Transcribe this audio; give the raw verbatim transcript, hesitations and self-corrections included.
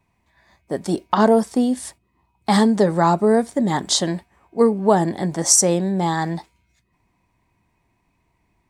that the auto thief and the robber of the mansion were one and the same man.